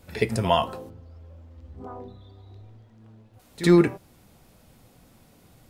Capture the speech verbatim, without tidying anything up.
picked him up. Dude,